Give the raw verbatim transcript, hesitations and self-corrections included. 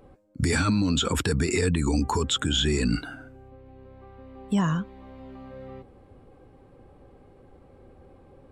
Wir haben uns auf der Beerdigung kurz gesehen. Ja.